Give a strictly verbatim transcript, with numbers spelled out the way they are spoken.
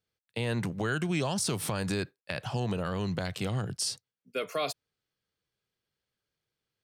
And where do we also find it at home in our own backyards? The process